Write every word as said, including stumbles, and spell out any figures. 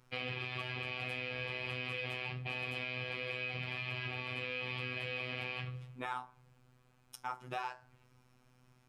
Now, after that,